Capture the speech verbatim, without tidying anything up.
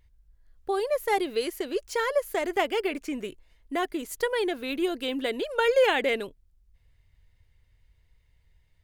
పోయినసారి వేసవి చాలా సరదాగా గడిచింది. నాకు ఇష్టమైన వీడియో గేమ్లన్నీ మళ్లీ ఆడాను.